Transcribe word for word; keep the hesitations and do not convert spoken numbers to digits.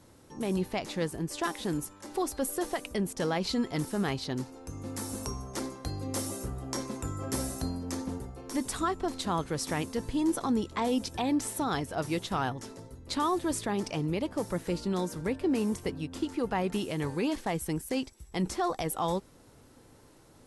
Manufacturer's instructions for specific installation information. The type of child restraint depends on the age and size of your child. Child restraint and medical professionals recommend that you keep your baby in a rear-facing seat until as old